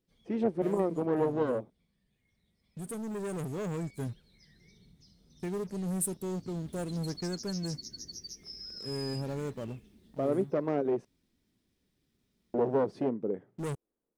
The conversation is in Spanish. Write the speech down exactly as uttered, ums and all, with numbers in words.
Sí, ya firmaban como los dos. Yo también le di a los dos, ¿oíste? ¿Qué grupo nos hizo a todos preguntarnos de qué depende? Eh, Jarabe de Palo. Para mí está mal, es los dos siempre. Los